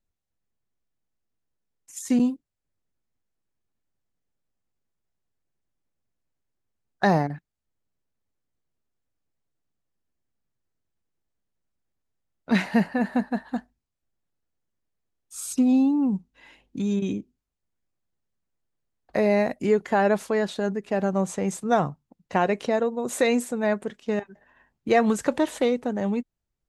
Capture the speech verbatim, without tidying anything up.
Sim, é. Sim. E, é, e o cara foi achando que era nonsense. Não, o cara que era o nonsense, né? Porque. E é a música perfeita, né?